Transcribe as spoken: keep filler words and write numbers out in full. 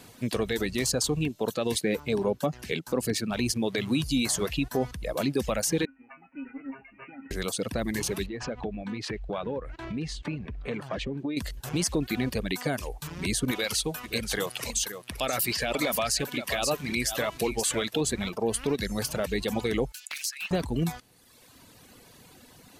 centros de belleza son importados de Europa. El profesionalismo de Luigi y su equipo le ha valido para hacer de los certámenes de belleza como Miss Ecuador, Miss Fin, el Fashion Week, Miss Continente Americano, Miss Universo, entre otros. Para fijar la base aplicada, administra polvos sueltos en el rostro de nuestra bella modelo, con un